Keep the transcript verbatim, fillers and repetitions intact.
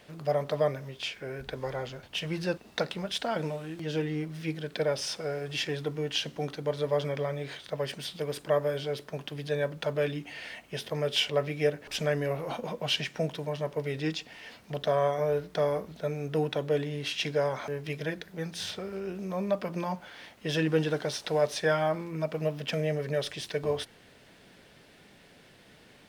gwarantowane mieć te baraże. Czy widzę taki mecz? Tak, no jeżeli Wigry teraz dzisiaj zdobyły trzy punkty bardzo ważne dla nich, zdawaliśmy sobie z tego sprawę, że z punktu widzenia tabeli jest to mecz dla Wigier przynajmniej o, o sześć punktów można powiedzieć, bo ta, ta, ten dół tabeli ściga Wigry, tak więc no, na pewno jeżeli będzie taka sytuacja, na pewno wyciągniemy wnioski z tego.